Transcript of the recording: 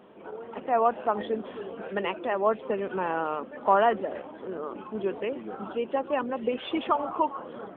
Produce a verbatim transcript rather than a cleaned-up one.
একটা award function মানে একটা অ্যাওয়ার্ড করা যায় পুজোতে, যেটাতে আমরা বেশি সংখ্যক